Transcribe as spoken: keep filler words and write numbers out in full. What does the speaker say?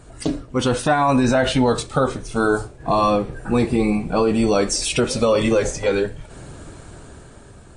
which I found is actually works perfect for uh, linking L E D lights, strips of L E D lights together.